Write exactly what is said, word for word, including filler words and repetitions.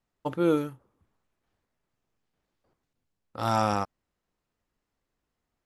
Un peu. euh, Ah.